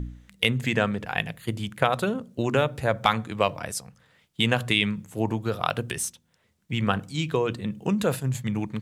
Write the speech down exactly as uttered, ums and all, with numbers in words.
Entweder mit einer Kreditkarte oder per Banküberweisung, je nachdem, wo du gerade bist. Wie man eGold in unter fünf Minuten